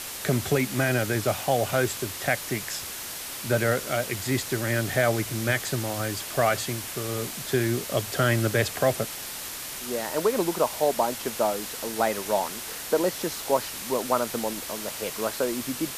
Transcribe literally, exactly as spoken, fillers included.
complete manner. There's a whole host of tactics that are, uh, exist around how we can maximise pricing for to obtain the best profit. Yeah, and we're going to look at a whole bunch of those later on, but let's just squash one of them on, on the head. Like, so if you did